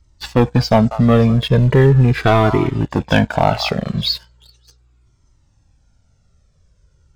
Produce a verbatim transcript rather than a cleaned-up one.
focus on promoting gender neutrality within their classrooms.